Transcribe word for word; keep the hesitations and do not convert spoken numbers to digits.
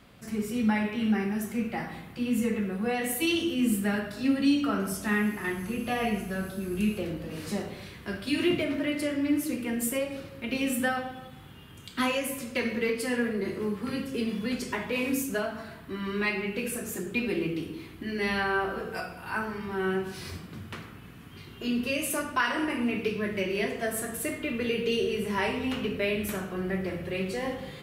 C by T minus theta. T is your temperature, where C is the Curie constant and theta is the Curie temperature. A Curie temperature means we can say it is the highest temperature in which, in which attains the um, magnetic susceptibility. Uh, um, uh, in case of paramagnetic materials, the susceptibility is highly depends upon the temperature.